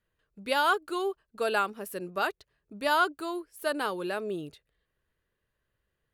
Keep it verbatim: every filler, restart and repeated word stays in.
بیٛاکھ گوٚو غلام حسن بٹ بیٛاکھ گوٚو ثناء اللہ میٖر۔